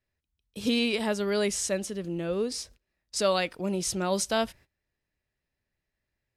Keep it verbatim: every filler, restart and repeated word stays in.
he has a really sensitive nose. So, like, when he smells stuff,